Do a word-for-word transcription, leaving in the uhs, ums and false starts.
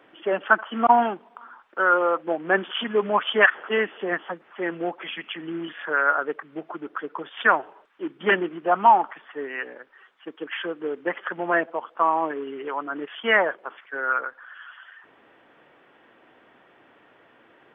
C'est un sentiment, euh, bon, même si le mot fierté, c'est un, c'est un mot que j'utilise euh, avec beaucoup de précaution. Et bien évidemment que c'est, c'est quelque chose d'extrêmement important et on en est fiers parce que